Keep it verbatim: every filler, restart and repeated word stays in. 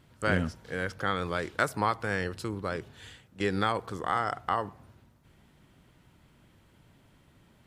Facts. Yeah. And that's kind of like, that's my thing too, like getting out, because I, I,